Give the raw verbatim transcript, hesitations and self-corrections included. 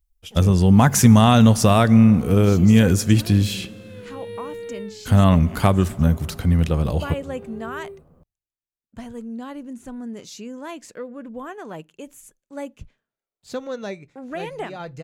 Also so maximal noch sagen, äh, mir ist wichtig, keine Ahnung, Kabel, na gut, das kann ich mittlerweile auch. By like not, by like not even someone that she likes or would want to like. It's like someone like random. Like